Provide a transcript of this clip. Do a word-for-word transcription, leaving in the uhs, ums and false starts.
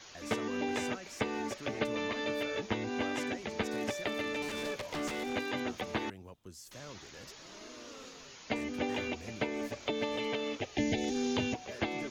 As someone besides Sydney stood into a microphone while strangers take selfies with their mailbox after hearing what was found in it.